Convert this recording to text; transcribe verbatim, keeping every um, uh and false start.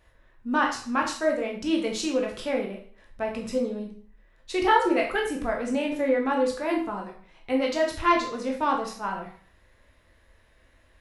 Much, much further indeed than she would have carried it, by continuing, "She tells me that Quincyport was named for your mother's grandfather, and that Judge Paget was your father's father."